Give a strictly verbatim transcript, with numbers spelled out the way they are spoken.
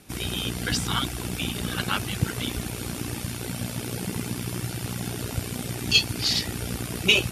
The first song will be hanapin review. Ich ni